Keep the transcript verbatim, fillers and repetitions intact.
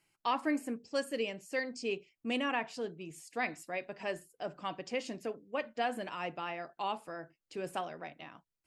offering simplicity and certainty may not actually be strengths, right? Because of competition. So what does an iBuyer offer to a seller right now?